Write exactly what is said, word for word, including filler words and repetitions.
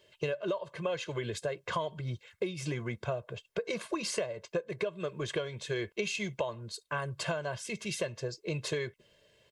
You know, a lot of commercial real estate can't be easily repurposed. But if we said that the government was going to issue bonds and turn our city centres into